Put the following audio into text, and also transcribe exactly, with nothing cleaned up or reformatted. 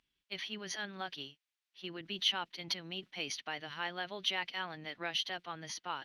If he was unlucky, he would be chopped into meat paste by the high-level Jack Allen that rushed up on the spot.